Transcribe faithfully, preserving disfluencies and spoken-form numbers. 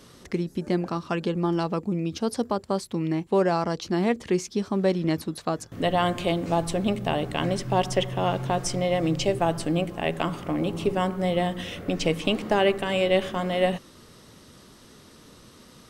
Գրիպի դեմ կանխարգելման լավագույն միջոցը պատվաստումն է, որը առաջնահերթ ռիսկի խմբերին է ցուցված։ Դրանք են վաթսունհինգ տարեկանից բարձր քաղաքացիները, մինչև վաթսունհինգ տարեկան քրոնիկ հիվանդները, մինչև հինգ տարեկան երեխաները։